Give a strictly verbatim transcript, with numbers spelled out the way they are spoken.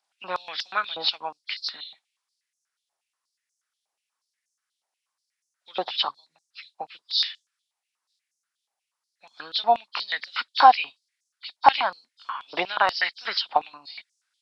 내가 정말 많이 잡아먹겠지. 우리도 잡아먹히고, 그치. 안 잡아먹힌 애들 해파리. 해파리 안, 아, 우리나라에서 해파리 잡아먹네.